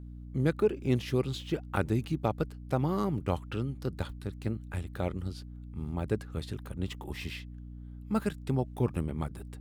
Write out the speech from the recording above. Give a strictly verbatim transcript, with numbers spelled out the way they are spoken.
مےٚ کٔر انشورنسچہِ ادایگی باپت تمام ڈاکٹرن تہٕ دفتر کٮ۪ن اہلکارن ہٕنٛز مدد حٲصل کرنٕچ کوشش، مگر تمو کوٚر نہٕ مےٚ مدد۔